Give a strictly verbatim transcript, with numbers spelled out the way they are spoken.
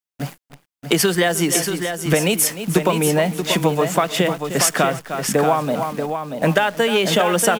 Iisus le-a zis, veniți după mine și vă voi face pescari de oameni. Îndată ei și-au lăsat